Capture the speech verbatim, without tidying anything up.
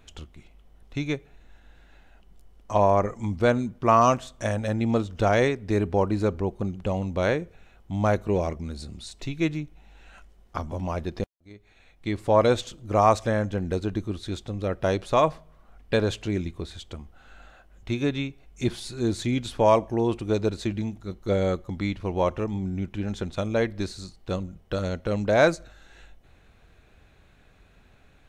की, ठीक है। और when plants and animals die, their bodies are broken down by microorganisms, ठीक है जी। अब हम आ जाते हैं कि forest, grass land and desert ecosystems are types of terrestrial ecosystem, ठीक है जी। If uh, seeds fall close together, seeding uh, compete for water, nutrients and sunlight. This is term, uh, termed as